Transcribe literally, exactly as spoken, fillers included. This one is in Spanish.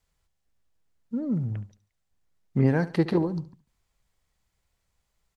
Mm, mira, qué, qué bueno.